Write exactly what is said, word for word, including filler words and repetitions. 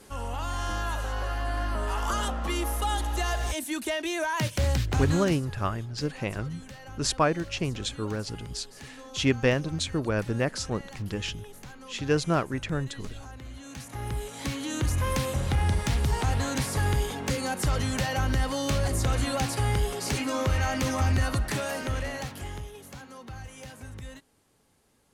When laying time is at hand, the spider changes her residence. She abandons her web in excellent condition. She does not return to it.